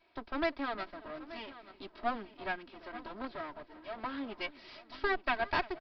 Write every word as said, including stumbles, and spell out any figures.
또 봄에 태어나서 그런지 이 봄이라는 계절을 너무 좋아하거든요. 막 이제 추웠다가 따뜻